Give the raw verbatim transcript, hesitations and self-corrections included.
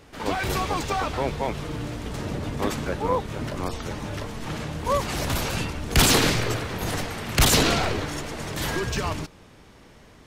Come, come. No stress, no stress, no stress. Good job.